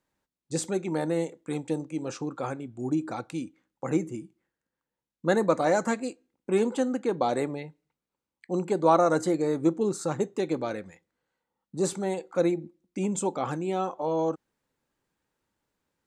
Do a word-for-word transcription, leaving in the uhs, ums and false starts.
جس میں کہ میں نے پریم چند کی مشہور کہانی بوڑھی کاکی پڑھی تھی، میں نے بتایا تھا کہ پریم چند کے بارے میں، ان کے دوارا رچے گئے وپل ساہتیہ کے بارے میں، جس میں قریب تین سو کہانیاں اور